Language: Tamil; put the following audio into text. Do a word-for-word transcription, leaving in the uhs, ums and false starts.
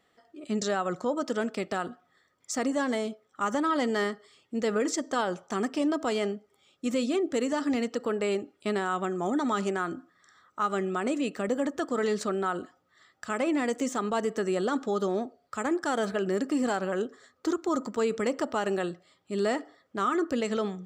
என்று அவள் கோபத்துடன் கேட்டாள். சரிதானே, அதனால் என்ன? இந்த வெளிச்சத்தால் தனக்கு என்ன பயன்? இதை ஏன் பெரிதாக நினைத்து கொண்டேன் என அவன் மௌனமாகினான். அவன் மனைவி கடுகடுத்த குரலில் சொன்னாள். கடை நடத்தி சம்பாதித்தது எல்லாம் போதும், கடன்காரர்கள் நெருக்குகிறார்கள். திருப்பூருக்கு போய் பிழைக்க பாருங்கள், இல்லை நானும் பிள்ளைகளும்